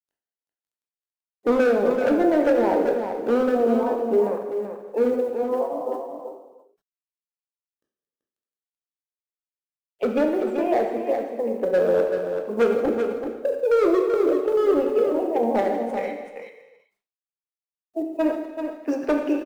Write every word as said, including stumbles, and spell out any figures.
No, eso no es real. No, no, no, yo no sé, así que hacen, pero... Pues, ¿por qué?